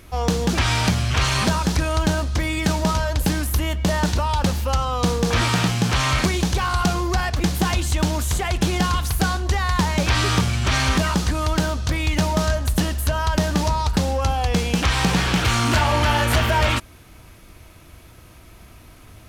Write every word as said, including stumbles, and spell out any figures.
Not gonna be the ones who sit there by the phone. We got a reputation, we'll shake it off someday. Not gonna be the ones to turn and walk away. No reservation.